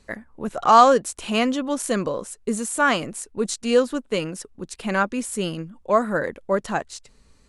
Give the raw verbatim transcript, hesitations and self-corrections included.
with all its tangible symbols, is a science which deals with things which cannot be seen or heard or touched.